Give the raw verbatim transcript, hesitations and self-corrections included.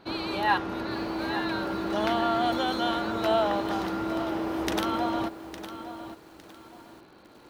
Yeah. Yeah. La, la, la, la, la, la.